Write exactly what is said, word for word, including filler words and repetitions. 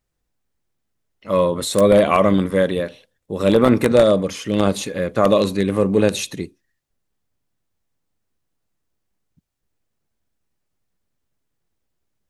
اه بس هو جاي اعاره من فياريال، وغالبا كده برشلونه هتش... آه، بتاع ده، قصدي ليفربول هتشتريه.